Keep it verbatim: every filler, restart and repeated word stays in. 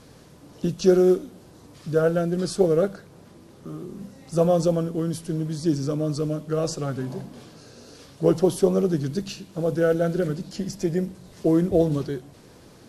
İlk yarı değerlendirmesi olarak zaman zaman oyun üstünlüğü bizdeydi, zaman zaman Galatasaray'daydı. Gol pozisyonlara da girdik ama değerlendiremedik ki istediğim oyun olmadı.